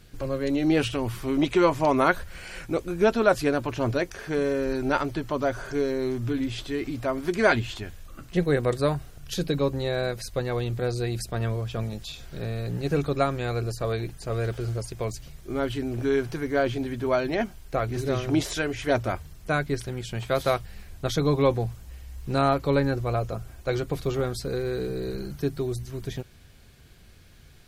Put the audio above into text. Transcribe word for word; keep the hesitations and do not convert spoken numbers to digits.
Panowie nie mieszczą w mikrofonach. No, gratulacje na początek. Na Antypodach byliście i tam wygraliście. Dziękuję bardzo. Trzy tygodnie wspaniałej imprezy i wspaniałych osiągnięć. Nie tylko dla mnie, ale dla całej, całej reprezentacji Polski. Marcin, ty wygrałeś indywidualnie? Tak. Jesteś wygrałem. mistrzem świata. Tak, jestem mistrzem świata naszego globu na kolejne dwa lata. Także powtórzyłem tytuł z dwutysięcznego.